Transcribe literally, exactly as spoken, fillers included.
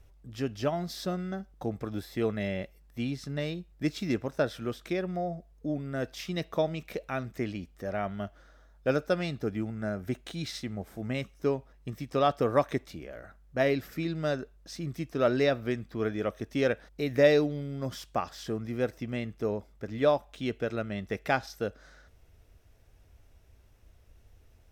Joe Johnston, con produzione Disney, decide di portare sullo schermo un cinecomic ante litteram, l'adattamento di un vecchissimo fumetto intitolato Rocketeer. Beh, il film si intitola Le avventure di Rocketeer ed è uno spasso, è un divertimento per gli occhi e per la mente. Cast